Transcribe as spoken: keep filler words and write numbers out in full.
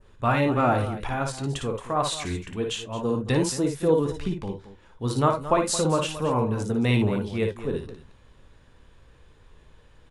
By and by he passed into a cross street which, although densely filled with people, was not quite so much thronged as the main one he had quitted.